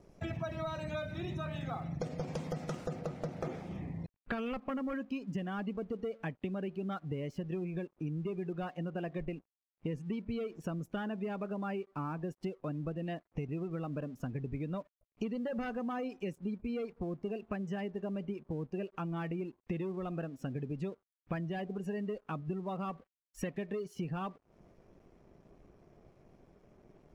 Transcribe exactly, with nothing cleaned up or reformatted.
പരിവാരങ്ങളെ തിരിച്ചറിയുക. കള്ളപ്പണമൊഴുക്കി ജനാധിപത്യത്തെ അട്ടിമറിക്കുന്ന ദേശദ്രോഹികൾ ഇന്ത്യ വിടുക എന്ന തലക്കെട്ടിൽ എസ് ഡി പി ഐ സംസ്ഥാന വ്യാപകമായി ആഗസ്റ്റ് ഒൻപതിന് തെരുവ് വിളംബരം സംഘടിപ്പിക്കുന്നു. ഇതിന്റെ ഭാഗമായി S D P I Pothukal panchayat committee Pothukal അങ്ങാടിയിൽ തെരുവ് വിളംബരം സംഘടിപ്പിച്ചു. Panchayat president Abdul Wahab, secretary Shihab,